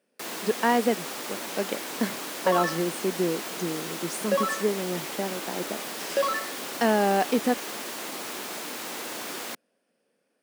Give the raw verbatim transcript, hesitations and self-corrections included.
De A à Z. Ouais. Ok. Alors je vais essayer de, de, de synthétiser de manière claire et par étapes. Euh, étape